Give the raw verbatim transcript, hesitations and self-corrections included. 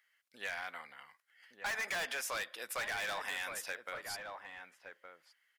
Yeah, I don't know. Yeah. I think I just like it's like I idle hands like, type it's of like idle hands type of